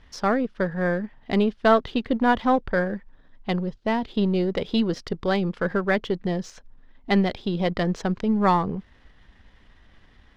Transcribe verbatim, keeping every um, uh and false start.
sorry for her, and he felt he could not help her, and with that he knew that he was to blame for her wretchedness, and that he had done something wrong.